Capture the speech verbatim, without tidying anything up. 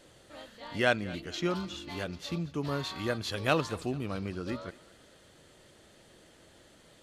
Hi ha indicacions, hi ha símptomes, hi ha senyals de fum, i mai millor dit.